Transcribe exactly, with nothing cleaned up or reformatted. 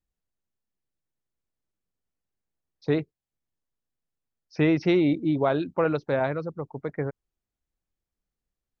Sí, sí, sí, igual por el hospedaje no se preocupe que